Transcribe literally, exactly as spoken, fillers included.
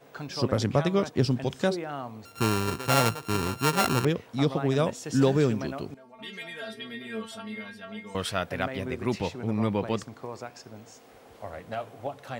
súper simpáticos, y es un podcast que cada vez que llega lo veo, y ojo, cuidado, lo veo en YouTube. Bienvenidas, bienvenidos amigas y amigos a Terapia de Grupo, un nuevo podcast.